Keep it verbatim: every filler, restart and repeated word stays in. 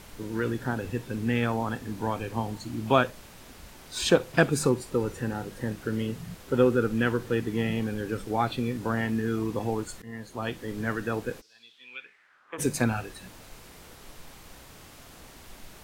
really kind of hit the nail on it and brought it home to you. But episode's still a ten out of ten for me. For those that have never played the game and they're just watching it brand new, the whole experience, like they've never dealt it with anything with it, it's a ten out of ten.